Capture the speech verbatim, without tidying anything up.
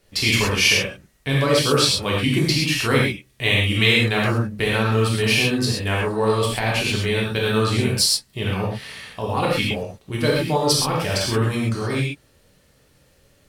teach worth a shit. And vice versa. Like, you can teach great, and you may have never been on those missions and never wore those patches or been in those units. You know, a lot of people, we've had people on this podcast who are doing great